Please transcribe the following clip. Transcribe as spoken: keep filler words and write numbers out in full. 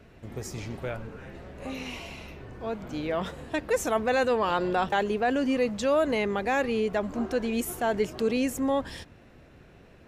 in questi cinque anni? Oddio, questa è una bella domanda. A livello di regione, magari da un punto di vista del turismo,